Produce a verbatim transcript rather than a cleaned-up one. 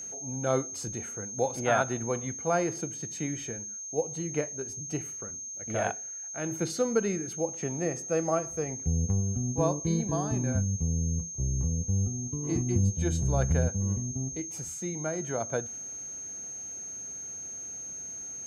notes are different. What's yeah. added when you play a substitution? What do you get that's different? Okay. Yeah. And for somebody that's watching this, they might think, well, E minor, it, it's just like a, it's a C major arpeggio.